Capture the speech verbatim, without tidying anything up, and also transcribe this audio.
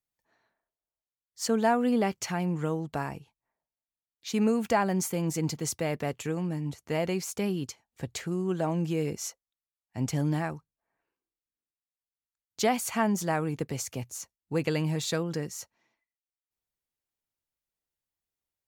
So Lowry let time roll by. She moved Alan's things into the spare bedroom, and there they've stayed for two long years, until now. Jess hands Lowry the biscuits, wiggling her shoulders.